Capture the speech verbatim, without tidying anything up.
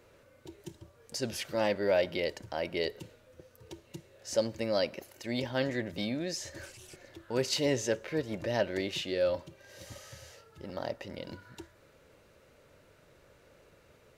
subscriber I get, I get something like three hundred views, which is a pretty bad ratio, in my opinion.